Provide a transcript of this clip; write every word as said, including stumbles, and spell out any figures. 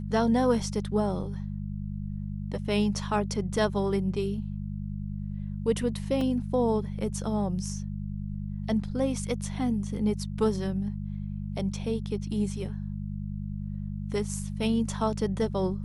thou knowest it well, the faint-hearted devil in thee, which would fain fold its arms, and place its hand in its bosom, and take it easier. This faint-hearted devil